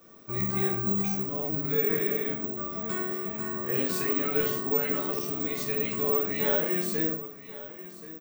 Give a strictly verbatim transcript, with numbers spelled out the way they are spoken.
diciendo su nombre. El Señor es bueno, su misericordia es eterna.